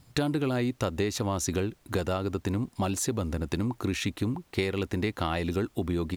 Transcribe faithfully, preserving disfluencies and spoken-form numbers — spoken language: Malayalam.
പതിറ്റാണ്ടുകളായി തദ്ദേശവാസികൾ ഗതാഗതത്തിനും മത്സ്യബന്ധനത്തിനും കൃഷിക്കും കേരളത്തിന്റെ കായലുകൾ ഉപയോഗി